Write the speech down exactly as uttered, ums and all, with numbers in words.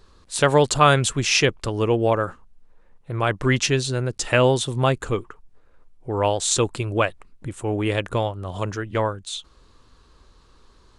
Several times we shipped a little water, and my breeches and the tails of my coat were all soaking wet before we had gone a hundred yards.